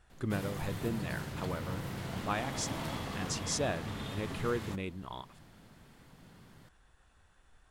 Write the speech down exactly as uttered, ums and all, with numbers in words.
Gemetto had been there, however, by accident, as he said, and had carried the maiden off.